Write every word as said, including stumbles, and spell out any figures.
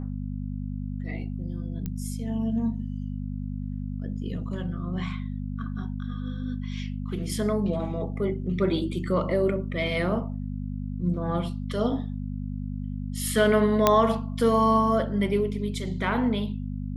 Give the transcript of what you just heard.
Ok, quindi un anziano. Oddio, ancora nove. Ah, ah, ah. Quindi sono un uomo pol- politico europeo morto. Sono morto negli ultimi cent'anni?